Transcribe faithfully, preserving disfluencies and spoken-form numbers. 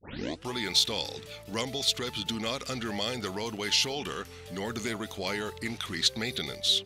Properly installed, rumble strips do not undermine the roadway shoulder, nor do they require increased maintenance.